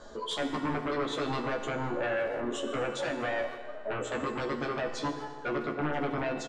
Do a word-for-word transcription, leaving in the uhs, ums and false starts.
শান্তিপূর্ণ পরিবেশে নির্বাচন অনুষ্ঠিত হচ্ছে। আমরা সঠিক মেরুদণ্ড আছি, এটাতে কোনো আলোচনা আছে।